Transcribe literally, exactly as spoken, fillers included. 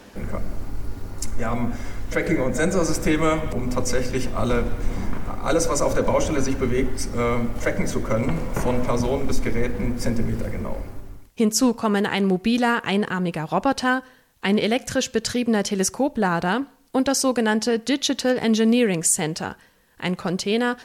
Wir haben Tracking- und Sensorsysteme, um tatsächlich alle, alles, was auf der Baustelle sich bewegt, äh, tracken zu können, von Personen bis Geräten zentimetergenau. Hinzu kommen ein mobiler, einarmiger Roboter, ein elektrisch betriebener Teleskoplader und das sogenannte Digital Engineering Center, ein Container